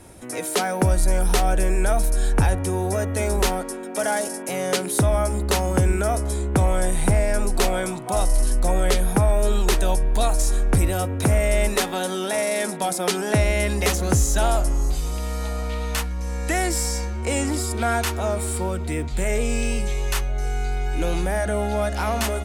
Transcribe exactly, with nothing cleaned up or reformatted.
If I wasn't hard enough, I'd do what they want, but I am, so I'm going up, going ham, going buck, going home with the bucks. Peter Pan, never land, bought some land, that's what's up. This is not up for debate. No matter what, I'm a